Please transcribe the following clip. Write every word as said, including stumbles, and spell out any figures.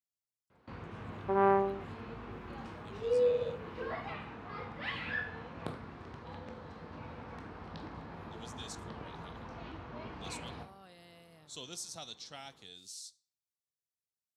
So this is how the track is.